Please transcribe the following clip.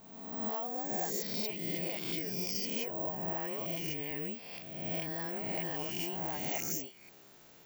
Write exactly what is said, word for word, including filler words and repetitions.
How long does it take to get to Institute of Bioengineering, Delano, N O V by taxi?